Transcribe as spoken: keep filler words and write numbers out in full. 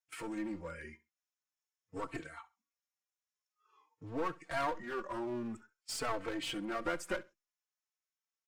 for anyway, work it out. Work out your own salvation. Now that's that